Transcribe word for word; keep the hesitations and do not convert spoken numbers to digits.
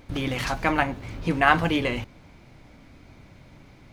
ดีเลยครับกำลังหิวน้ำพอดีเลย